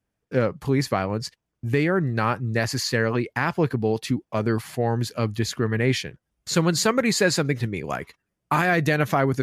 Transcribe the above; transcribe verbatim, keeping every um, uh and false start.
uh, police violence, they are not necessarily applicable to other forms of discrimination. So when somebody says something to me like, I identify with a